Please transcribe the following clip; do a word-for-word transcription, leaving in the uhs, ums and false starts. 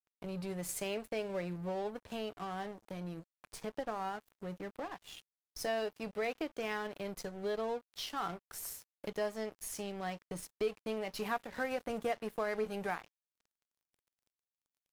And you do the same thing where you roll the paint on, then you tip it off with your brush. So if you break it down into little chunks, it doesn't seem like this big thing that you have to hurry up and get before everything dries.